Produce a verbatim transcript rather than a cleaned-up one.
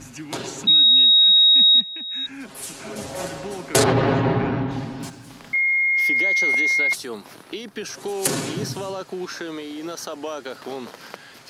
Издеваешься над ней. Фигачат здесь на всем. И пешком, и с волокушами, и на собаках. Вон